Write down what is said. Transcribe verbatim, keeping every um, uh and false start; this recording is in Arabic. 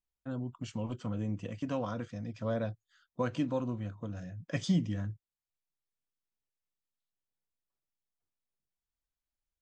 انا ابوك مش مولود في مدينتي، اكيد هو عارف يعني ايه كوارع، واكيد برضه بياكلها يعني، اكيد يعني.